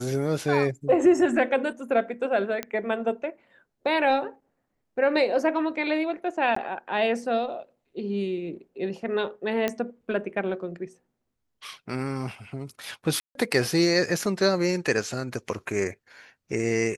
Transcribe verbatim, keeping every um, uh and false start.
No sé. Sí, sí, sacando tus trapitos al sol, quemándote. Pero, pero me, o sea, como que le di vueltas a, a, a eso y, y dije, no, necesito platicarlo con Chris. Ujú. Pues fíjate que sí, e- es un tema bien interesante porque